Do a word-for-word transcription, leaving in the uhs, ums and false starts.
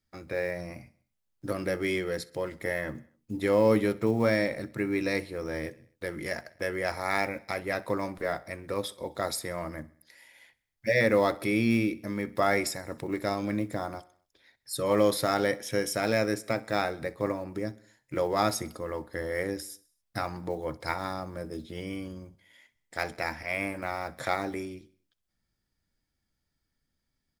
de donde vives, porque yo, yo tuve el privilegio de, de, via- de viajar allá a Colombia en dos ocasiones, pero aquí en mi país, en República Dominicana, solo sale, se sale a destacar de Colombia lo básico, lo que es um, Bogotá, Medellín, Cartagena, Cali.